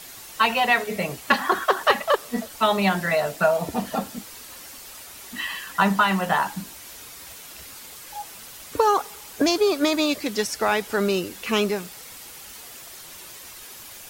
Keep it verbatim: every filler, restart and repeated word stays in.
I get everything. Just call me Andrea, so I'm fine with that. Well, maybe maybe you could describe for me kind of